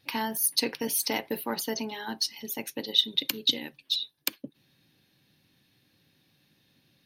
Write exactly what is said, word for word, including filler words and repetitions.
Kaz took this step before setting out his expedition to Egypt.